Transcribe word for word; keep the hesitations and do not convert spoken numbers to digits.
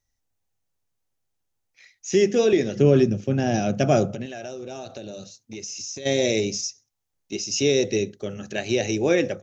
Sí, estuvo lindo, estuvo lindo. Fue una etapa que ponele habrá durado hasta los dieciséis, diecisiete, con nuestras idas y vueltas,